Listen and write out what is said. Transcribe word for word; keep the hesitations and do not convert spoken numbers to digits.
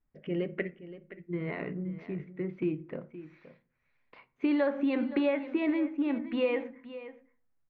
que le pretende dar un chistecito. Si los cien pies tienen cien pies,